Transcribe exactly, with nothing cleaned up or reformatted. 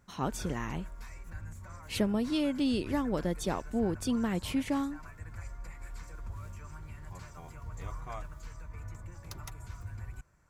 好起来？什么业力让我的脚步静脉曲张？